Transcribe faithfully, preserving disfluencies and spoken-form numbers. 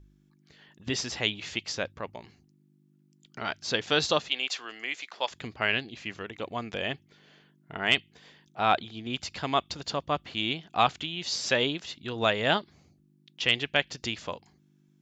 this is how you fix that problem. All right, so first off, you need to remove your cloth component if you've already got one there. All right, uh, you need to come up to the top up here. After you've saved your layout, change it back to default.